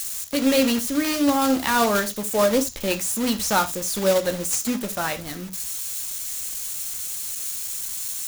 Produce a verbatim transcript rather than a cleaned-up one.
It may be three long hours before this pig sleeps off the swill that has stupefied him.